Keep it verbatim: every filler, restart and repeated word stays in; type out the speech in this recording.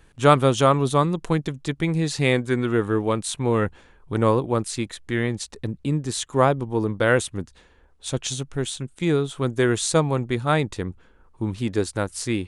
Jean Valjean was on the point of dipping his hand in the river once more, when all at once he experienced an indescribable embarrassment, such as a person feels when there is someone behind him whom he does not see.